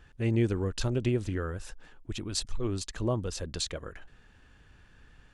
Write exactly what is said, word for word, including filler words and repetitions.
They knew the rotundity of the Earth, which it was supposed Columbus had discovered.